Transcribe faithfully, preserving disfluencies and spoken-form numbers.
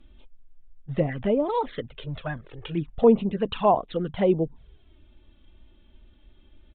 "There they are," said the king triumphantly, pointing to the tarts on the table.